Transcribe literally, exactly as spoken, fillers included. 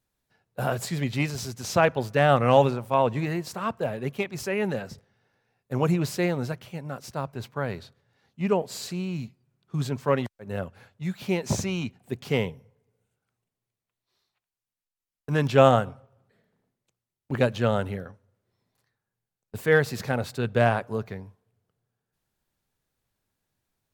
uh, excuse me, Jesus' disciples down and all those that followed. You can stop that. They can't be saying this. And what he was saying is, I can't not stop this praise. You don't see who's in front of you right now. You can't see the king. And then John. We got John here. The Pharisees kind of stood back looking.